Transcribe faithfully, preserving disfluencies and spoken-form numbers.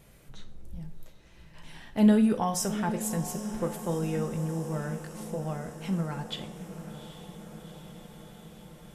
Yeah. I know you also have extensive portfolio in your work for hemorrhagic